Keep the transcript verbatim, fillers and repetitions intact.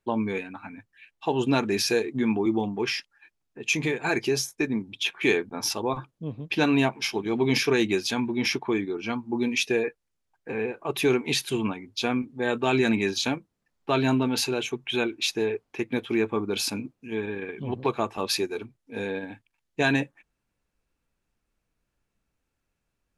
kullanmıyor yani hani. Havuz neredeyse gün boyu bomboş. E, Çünkü herkes dediğim gibi çıkıyor evden sabah. Hı hı. Planını yapmış oluyor. Bugün şurayı gezeceğim. Bugün şu koyu göreceğim. Bugün işte e, atıyorum İztuzu'na gideceğim veya Dalyan'ı gezeceğim. Dalyan'da mesela çok güzel işte tekne turu yapabilirsin. E, Hı hı. mutlaka tavsiye ederim. E, yani